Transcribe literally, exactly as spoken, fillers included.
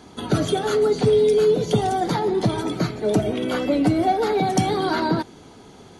好像我心里像寒光，温柔的月亮。